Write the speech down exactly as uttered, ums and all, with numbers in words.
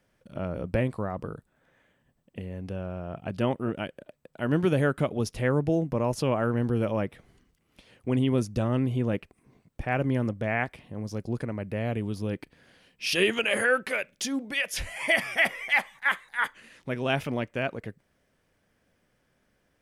uh, a bank robber. And uh, I don't, re- I, I remember the haircut was terrible, but also I remember that like when he was done, he like patted me on the back and was like looking at my dad. He was like, shaving a haircut, two bits. Like laughing like that, like a